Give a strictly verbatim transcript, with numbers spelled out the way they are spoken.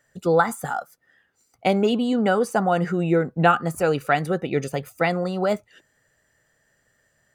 less of. And maybe you know someone who you're not necessarily friends with, but you're just like friendly with.